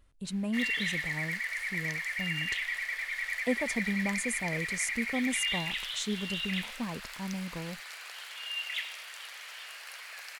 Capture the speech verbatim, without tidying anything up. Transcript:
It made Isabel feel faint. If it had been necessary to speak on the spot, she would have been quite unable.